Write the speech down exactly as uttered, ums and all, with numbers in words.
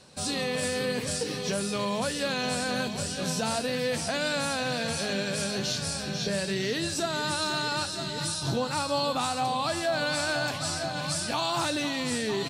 جلوية زريحش بریزه خونم و برای یا علی